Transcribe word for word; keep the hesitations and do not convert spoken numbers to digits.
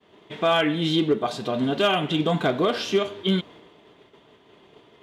pas lisible par cet ordinateur. On clique donc à gauche sur Initialize.